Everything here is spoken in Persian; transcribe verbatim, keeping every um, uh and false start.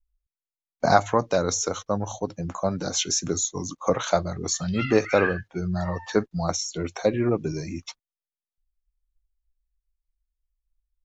به افراد در استخدام خود امکان دسترسی به سازوکار خبررسانی بهتر و به مراتب موثرتری را بدهید.